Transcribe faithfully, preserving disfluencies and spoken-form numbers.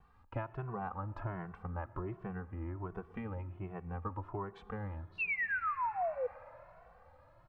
Captain Rattlin turned from that brief interview with a feeling he had never before experienced.